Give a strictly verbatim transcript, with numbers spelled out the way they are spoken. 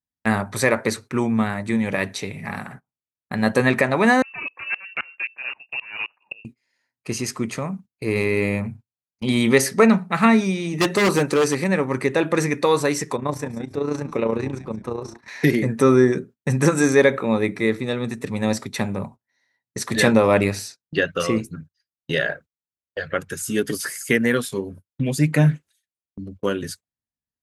Ah, pues era Peso Pluma, Junior H, a, a Natanael Cano. Bueno, que sí escucho. eh, y ves, bueno, ajá, y de todos dentro de ese género, porque tal parece que todos ahí se conocen, ¿no? Y todos hacen colaboraciones con todos. Sí, Entonces, entonces era como de que finalmente terminaba escuchando, ya, escuchando a varios. ya todos, Sí. ¿no? Ya, y aparte sí, otros géneros o música, como cuáles.